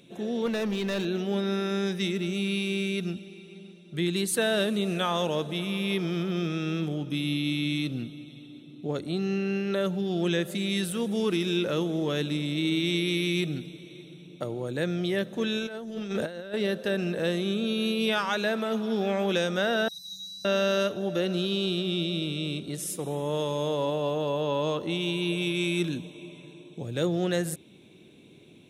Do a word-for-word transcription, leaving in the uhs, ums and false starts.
يكون من المنذرين بلسان عربي مبين وإنه لفي زبر الأولين أولم يكن لهم آية أن يعلمه علماء بني إسرائيل ولو نزل